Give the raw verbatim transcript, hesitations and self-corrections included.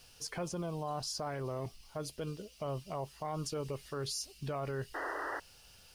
His cousin-in-law Silo, husband of Alfonso the First's daughter